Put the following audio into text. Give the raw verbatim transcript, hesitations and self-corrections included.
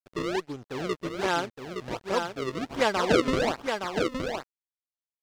गुंतवणुकीतल्यान म्हाका बरीच येणावळ येणावळ